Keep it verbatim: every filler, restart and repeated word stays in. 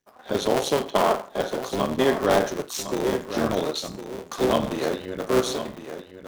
has also taught at the Columbia Graduate School of Journalism, Columbia University.